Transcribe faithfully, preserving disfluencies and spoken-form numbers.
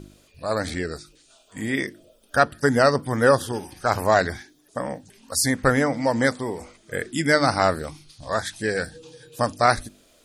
Laranjeiras, e capitaneado por Nelson Carvalho. Então, assim, para mim é um momento é, inenarrável. Eu acho que é fantástico.